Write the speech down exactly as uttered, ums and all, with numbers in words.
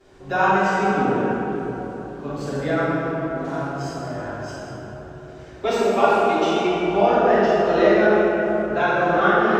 Dalla scrittura conserviamo la speranza. Questo è un passo che ci ricorda e ci collega da Romani